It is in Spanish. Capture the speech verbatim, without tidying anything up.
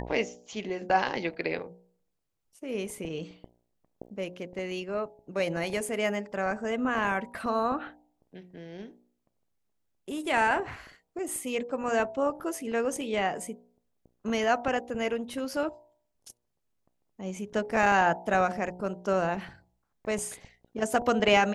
Pues sí les da, yo creo. Sí, sí. Ve que te digo, bueno, ellos serían el trabajo de Marco Ujú. y ya, pues ir como de a pocos y luego si ya, si me da para tener un chuzo, ahí sí toca trabajar con toda. Pues yo hasta pondría